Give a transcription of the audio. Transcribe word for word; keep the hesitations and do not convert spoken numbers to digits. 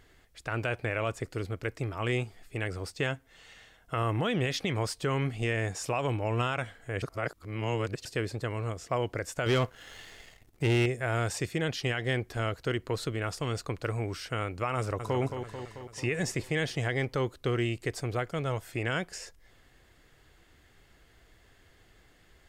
štandardnej relácie, ktorú sme predtým mali, Finax hostia. Mojím dnešným hosťom je Slavo Molnár. Aby som ťa možno, Slavo, predstavil. Ty si finančný agent, ktorý pôsobí na slovenskom trhu už dvanásť rokov. Si jeden z tých finančných agentov, ktorý, keď som zakladal Finax,